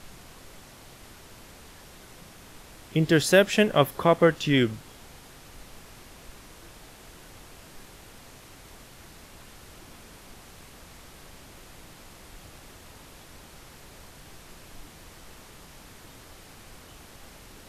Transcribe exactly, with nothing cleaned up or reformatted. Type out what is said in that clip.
Interception of copper tube.